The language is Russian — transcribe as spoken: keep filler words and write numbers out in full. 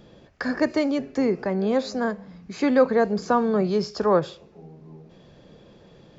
Как это не ты, конечно. Еще лег рядом со мной есть рожь.